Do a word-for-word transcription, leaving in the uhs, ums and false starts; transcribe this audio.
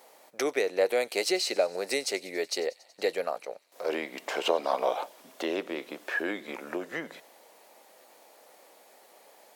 두배 레던 개제시라 원진 제기 외제 내주나종 어리기 최소나라 대백이 표기 루유기